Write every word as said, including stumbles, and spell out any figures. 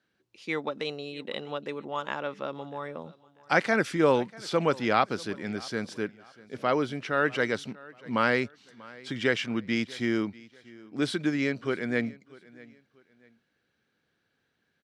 hear what they need and what they would want out of a memorial. I kind of feel somewhat the opposite in the sense that if I was in charge, I guess m- my suggestion would be to listen to the input and then